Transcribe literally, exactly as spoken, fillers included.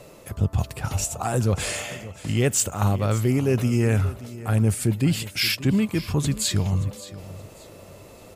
Apple Podcasts. Also, jetzt aber wähle dir eine für dich stimmige Position.